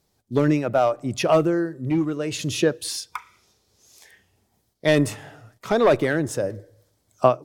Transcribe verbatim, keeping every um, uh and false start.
learning about each other, new relationships. And kind of like Aaron said, uh,